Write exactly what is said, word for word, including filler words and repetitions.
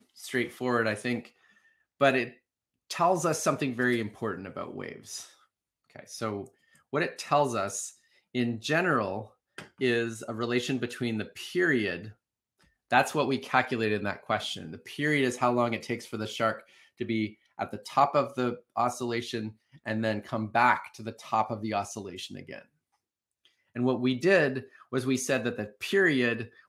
straightforward, I think, but it tells us something very important about waves. Okay, so what it tells us in general is a relation between the period. That's what we calculated in that question. The period is how long it takes for the shark to be at the top of the oscillation and then come back to the top of the oscillation again. And what we did was we said that the period